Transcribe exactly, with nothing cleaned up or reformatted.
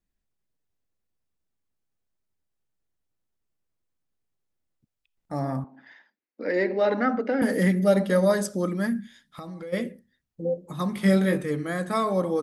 हाँ। तो एक बार ना, पता है एक बार क्या हुआ स्कूल में, हम गए तो हम खेल रहे थे, मैं था और वो